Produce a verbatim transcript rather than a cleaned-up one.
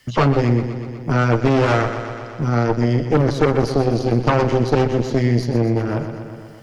funding uh, via uh, the inner services, intelligence agencies, and uh,